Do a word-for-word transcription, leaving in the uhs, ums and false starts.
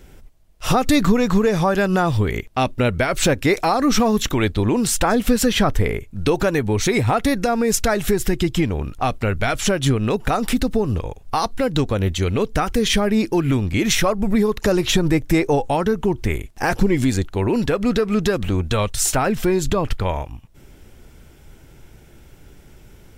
হাটে ঘুরে ঘুরে হয়রান না হয়ে আপনার ব্যবসাকে আরো সহজ করে তুলুন স্টাইলফেসের সাথে। দোকানে বসেই হাটের দামে স্টাইলফেস থেকে কিনুন আপনার ব্যবসার জন্য কাঙ্ক্ষিত পণ্য। আপনার দোকানের জন্য তাঁতের শাড়ি ও লুঙ্গির সর্ববৃহৎ কালেকশন দেখতে ও অর্ডার করতে এখনই ভিজিট করুন W W W dot স্টাইলফেস dot com.